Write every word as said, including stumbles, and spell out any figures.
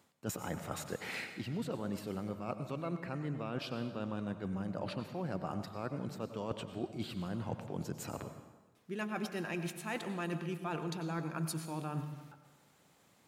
Das Einfachste. Ich muss aber nicht so lange warten, sondern kann den Wahlschein bei meiner Gemeinde auch schon vorher beantragen, und zwar dort, wo ich meinen Hauptwohnsitz habe. Wie lange habe ich denn eigentlich Zeit, um meine Briefwahlunterlagen anzufordern?